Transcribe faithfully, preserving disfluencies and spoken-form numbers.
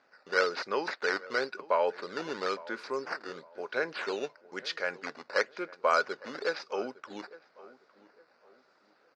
There is no statement about the minimal difference in potential which can be detected by the D S O tool.